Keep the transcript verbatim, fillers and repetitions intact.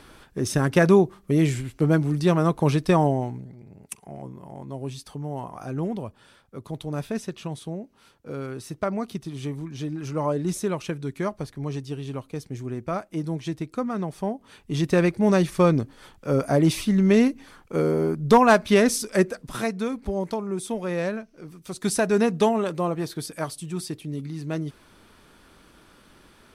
Et c'est un cadeau. Vous voyez, je peux même vous le dire maintenant, quand j'étais en, en, en enregistrement à Londres, quand on a fait cette chanson, euh, c'est pas moi qui étais, j'ai, j'ai, je leur ai laissé leur chef de chœur parce que moi j'ai dirigé l'orchestre mais je voulais pas, et donc j'étais comme un enfant et j'étais avec mon iPhone euh, à les filmer euh, dans la pièce, être près d'eux pour entendre le son réel, parce que ça donnait dans la, dans la pièce. Parce que Air Studio, c'est une église magnifique.